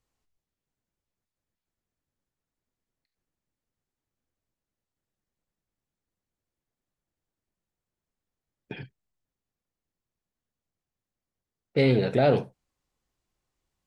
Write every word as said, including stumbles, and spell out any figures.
Venga, claro.